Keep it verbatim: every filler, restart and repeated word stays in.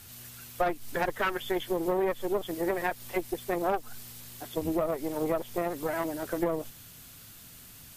Like, I had a conversation with Louie. I said, listen, you're going to have to take this thing over. I said, we got, you know, we got to stand the ground. We're not going to be able to